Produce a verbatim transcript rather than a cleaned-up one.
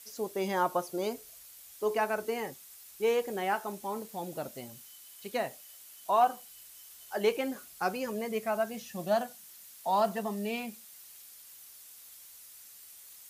होते हैं आपस में तो क्या करते हैं, ये एक नया कंपाउंड फॉर्म करते हैं, ठीक है। और लेकिन अभी हमने देखा था कि शुगर और जब हमने